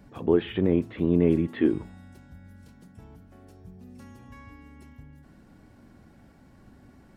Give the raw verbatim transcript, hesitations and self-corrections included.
published in eighteen eighty-two.